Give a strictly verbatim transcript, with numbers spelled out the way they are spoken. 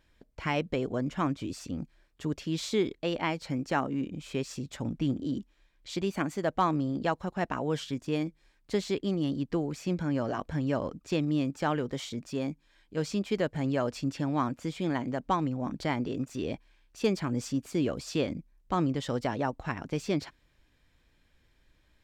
台北文创举行，主题是 A I 成教育，学习重定义。实体场次的报名要快快把握时间，这是一年一度新朋友老朋友见面交流的时间。有兴趣的朋友请前往资讯栏的报名网站连结，现场的席次有限，报名的手脚要快哦，在现场